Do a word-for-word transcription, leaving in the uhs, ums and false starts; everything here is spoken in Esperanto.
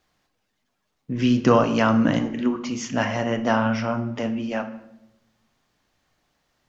Vi do jam englutis la heredaĵon de via